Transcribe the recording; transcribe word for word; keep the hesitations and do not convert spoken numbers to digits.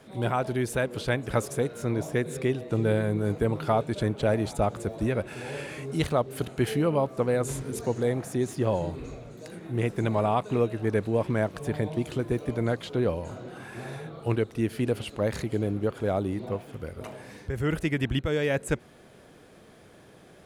Wir halten uns selbstverständlich als Gesetz und das Gesetz gilt und ein demokratischer Entscheid ist zu akzeptieren. Ich glaube, für die Befürworter wäre es ein Problem gewesen, ja. Wir hätten einmal angeschaut, wie der Buchmarkt sich entwickelt hat in den nächsten Jahren und ob die vielen Versprechungen dann wirklich alle eingetroffen werden. Befürchtungen, die bleiben ja jetzt